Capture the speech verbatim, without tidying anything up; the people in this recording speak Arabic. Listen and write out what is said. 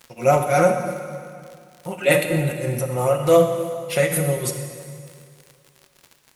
شغلها فعلا. لكن انت النهارده شايف ان